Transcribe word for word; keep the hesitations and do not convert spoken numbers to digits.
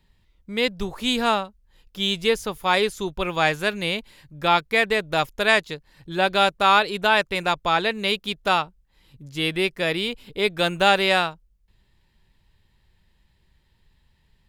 में दुखी हा की जे सफाई सुपरवाइज़र ने गाह्कै दे दफ्तरै च लगातार हिदायतें दा पालन नेईं कीता, जेह्दे करी एह् गंदा रेहा।